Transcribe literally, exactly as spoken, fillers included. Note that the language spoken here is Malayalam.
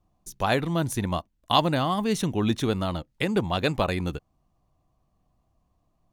സ്പൈഡർമാൻ സിനിമ അവനെ ആവേശം കൊള്ളിച്ചുവെന്നാണ് എന്റെ മകൻ പറയുന്നത്.